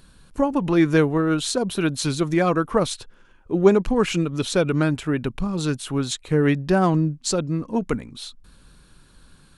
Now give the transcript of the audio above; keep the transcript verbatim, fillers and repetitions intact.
Probably there were subsidences of the outer crust. When a portion of the sedimentary deposits was carried down sudden openings.